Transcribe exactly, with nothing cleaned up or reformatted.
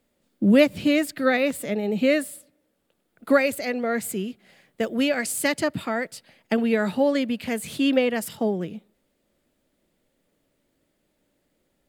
with his grace and in his grace and mercy, that we are set apart and we are holy because he made us holy.